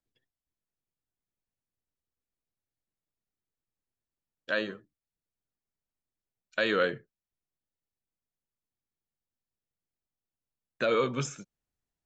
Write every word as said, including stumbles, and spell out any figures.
ايوه ايوه ايوه. طب بص،